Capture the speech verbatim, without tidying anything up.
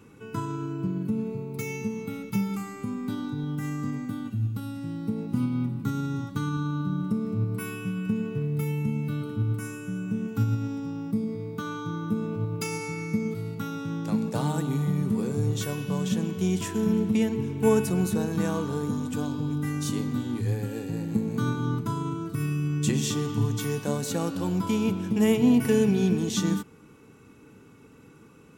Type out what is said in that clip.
的唇边，我总算了了一桩心愿，只是不知道小童的那个秘密是